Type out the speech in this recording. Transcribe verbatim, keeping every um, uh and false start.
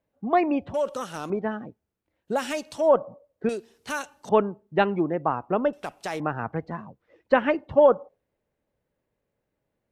ไม่มีโทษก็หาไม่ได้และให้โทษคือถ้าคนยังอยู่ในบาปแล้วไม่กลับใจมาหาพระเจ้าจะให้โทษ